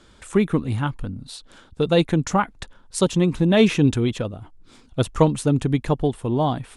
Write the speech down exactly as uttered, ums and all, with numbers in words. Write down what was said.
It frequently happens that they contract such an inclination to each other as prompts them to be coupled for life.